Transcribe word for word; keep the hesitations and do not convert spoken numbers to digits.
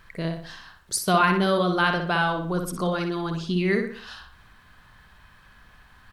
Good. So I know a lot about what's going on here.